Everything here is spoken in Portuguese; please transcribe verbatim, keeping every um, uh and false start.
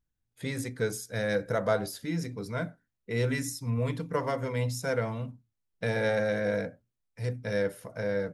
físicas, eh, trabalhos físicos, né? Eles muito provavelmente serão eh, re- eh, fa- eh,